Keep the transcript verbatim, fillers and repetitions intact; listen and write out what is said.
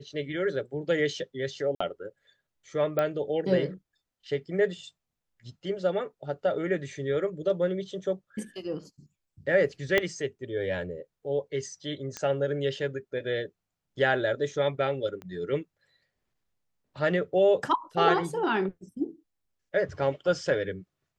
içine giriyoruz ya, burada yaşa- yaşıyorlardı. Şu an ben de oradayım. Evet. Şeklinde düş- gittiğim zaman hatta öyle düşünüyorum. Bu da benim için çok Hissediyorsun. evet güzel hissettiriyor yani. O eski insanların yaşadıkları yerlerde şu an ben varım diyorum. Hani o Kamp falan tarihi sever misin? evet kampta severim.